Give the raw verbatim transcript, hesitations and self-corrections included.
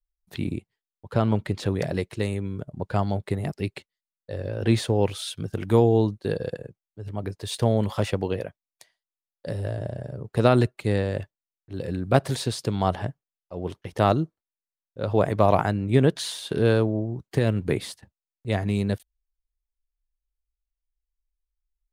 في مكان ممكن تسوي عليه كليم، مكان ممكن يعطيك ريسورس مثل جولد مثل ما قلت ستون وخشب وغيره. وكذلك الباتل سيستم مالها او القتال هو عباره عن يونتس وتيرن بيست، يعني نفس